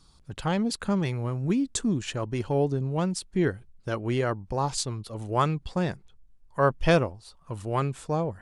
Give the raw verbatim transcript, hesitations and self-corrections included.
The time is coming when we too shall behold in one spirit that we are blossoms of one plant, or petals of one flower.